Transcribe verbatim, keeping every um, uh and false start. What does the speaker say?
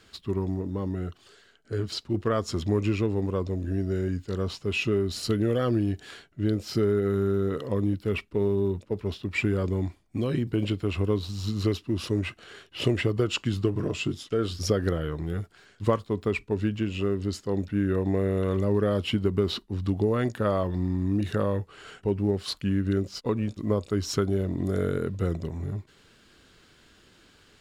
z którą mamy współpracę z Młodzieżową Radą Gminy i teraz też z seniorami, więc oni też po, po prostu przyjadą. No i będzie też roz, zespół sąsi, Sąsiadeczki z Dobroszyc też zagrają, nie? Warto też powiedzieć, że wystąpią laureaci The Best of Dugołęka, Michał Podłowski, więc oni na tej scenie będą, nie?